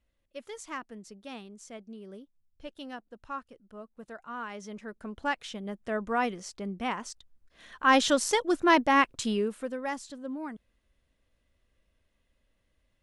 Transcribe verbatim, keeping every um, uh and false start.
"If this happens again," said Neelie, picking up the pocketbook with her eyes and her complexion at their brightest and best, "I shall sit with my back to you for the rest of the morning."